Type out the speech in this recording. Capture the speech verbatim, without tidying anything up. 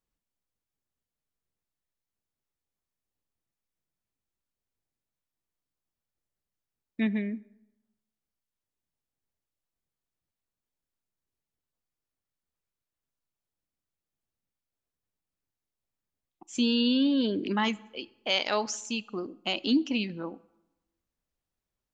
Uhum. Sim, mas é, é o ciclo, é incrível.